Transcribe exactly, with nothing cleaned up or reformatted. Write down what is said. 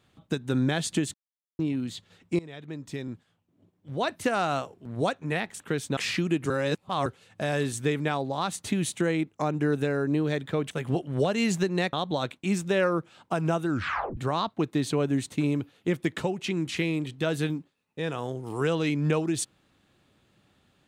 that the mess just continues in Edmonton. What uh, what next, Chris? Shoot a draw as they've now lost two straight under their new head coach. Like, what what is the next block? Is there another drop with this Oilers team if the coaching change doesn't, you know, really notice?